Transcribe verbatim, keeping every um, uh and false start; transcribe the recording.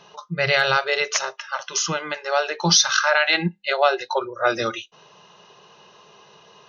Berehala beretzat hartu zuen Mendebaldeko Sahararen hegoaldeko lurralde hori.